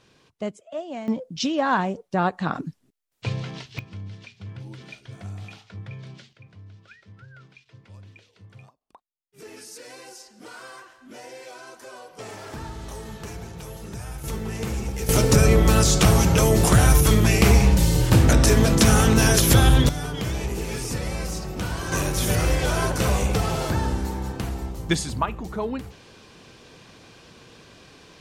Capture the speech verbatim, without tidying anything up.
That's A N G I dot com. This is my miracle. Oh, baby, don't lie for me. If I tell you my story, don't cry for me. I did my time, that's fine. This is my miracle. This is Michael Cohen.